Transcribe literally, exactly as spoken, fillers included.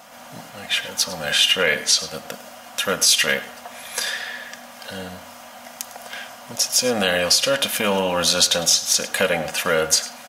Make sure it's on there straight so that the thread's straight. And once it's in there, you'll start to feel a little resistance. It's at cutting the threads.